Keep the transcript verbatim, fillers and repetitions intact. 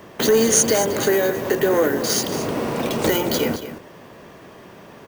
Please stand clear of the doors. Thank you.